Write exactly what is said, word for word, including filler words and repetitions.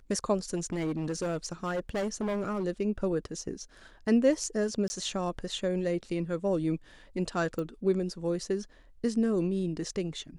Miss Constance Naden deserves a high place among our living poetesses, and this, as Missus Sharp has shown lately in her volume entitled Women's Voices, is no mean distinction.